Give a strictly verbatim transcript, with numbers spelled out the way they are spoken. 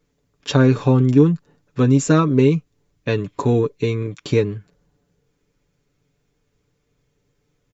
Chai Hon Yoong Vanessa Mae and Koh Eng Kian